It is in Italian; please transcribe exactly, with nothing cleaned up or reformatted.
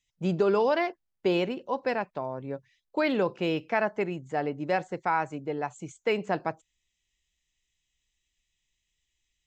di dolore perioperatorio, quello che caratterizza le diverse fasi dell'assistenza al paziente